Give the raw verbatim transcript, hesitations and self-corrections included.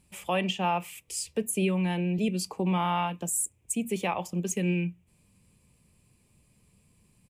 Freundschaft, Beziehungen, Liebeskummer, das zieht sich ja auch so ein bisschen